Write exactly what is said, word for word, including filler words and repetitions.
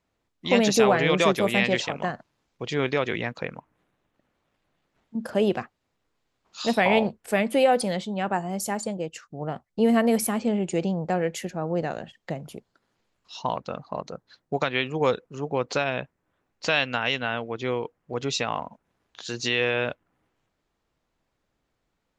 腌制下我后面就宛就用料酒如是做番腌就行吗？茄炒蛋，我就用料酒腌可以吗？嗯，可以吧？那反正好，反正最要紧的是你要把它的虾线给除了，因为它那个虾线是决定你到时候吃出来味道的感觉。好的，好的。我感觉如果如果再再难一难，我就我就想直接